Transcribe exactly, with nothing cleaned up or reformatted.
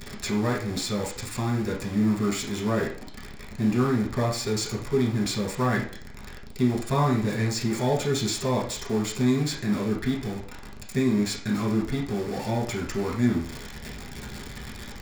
to right himself to find that the universe is right. And during the process of putting himself right, he will find that as he alters his thoughts towards things and other people, things and other people will alter toward him.